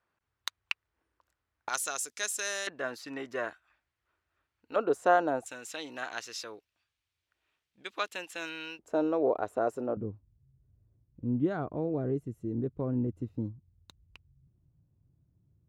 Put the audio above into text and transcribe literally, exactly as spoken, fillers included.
Asase kɛsɛɛ da nsu no agya. Ne do saa na nsensan nyinaa ahyehyew. Bepɔw tententen no wɔ asase no do. Ndua a ɔware sisi bepɔw no n'etifi.